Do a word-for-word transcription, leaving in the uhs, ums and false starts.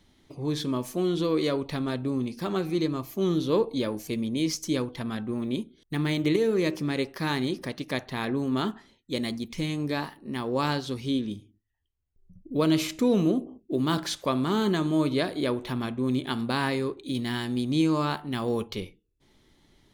kuhusu mafunzo ya utamaduni kama vile mafunzo ya ufeministi ya utamaduni na maendeleo ya Kimarekani katika taaluma yanajitenga na wazo hili. Wanashutumu uMarx kwa maana moja ya utamaduni ambayo inaaminiwa na wote.